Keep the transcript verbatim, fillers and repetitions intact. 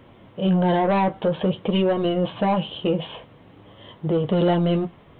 en garabatos escriba mensajes desde la memoria